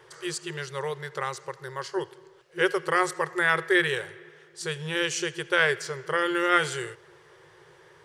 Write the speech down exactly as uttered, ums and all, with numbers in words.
в списке международный транспортный маршрут. Это транспортная артерия, соединяющая Китай, Центральную Азию